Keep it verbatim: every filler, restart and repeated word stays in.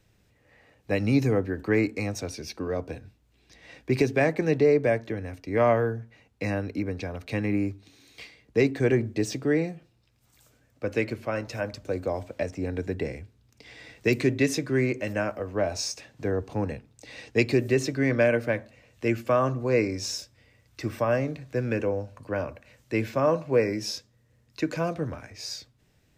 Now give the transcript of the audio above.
that neither of your great ancestors grew up in. Because back in the day, back during F D R and even John F. Kennedy, they could disagree, but they could find time to play golf at the end of the day. They could disagree and not arrest their opponent. They could disagree. As a matter of fact, they found ways to find the middle ground. They found ways to compromise.